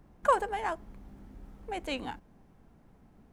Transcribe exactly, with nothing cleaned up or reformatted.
เขาจะไม่รักไม่จริงอะ